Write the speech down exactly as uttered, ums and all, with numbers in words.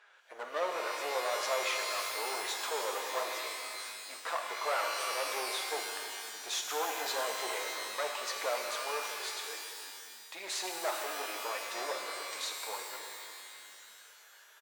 In the moment of realization, after all his toil and waiting, you cut the ground from under his feet, destroy his idea, and make his gains worthless to him. Do you see nothing that he might do under the disappointment?